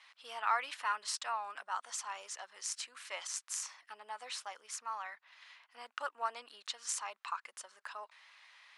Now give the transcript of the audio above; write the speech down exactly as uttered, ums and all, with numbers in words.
He had already found a stone about the size of his two fists and another slightly smaller, and had put one in each of the side pockets of the coat.